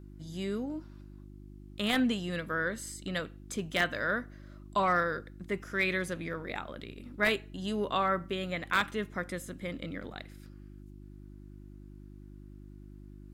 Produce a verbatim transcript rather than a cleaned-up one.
you and the universe, you know, together are the creators of your reality, right? You are being an active participant in your life.